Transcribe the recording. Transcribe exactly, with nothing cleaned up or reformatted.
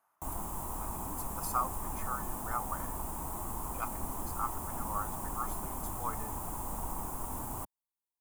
By the use of the South Manchurian Railway, Japanese entrepreneurs reversely exploited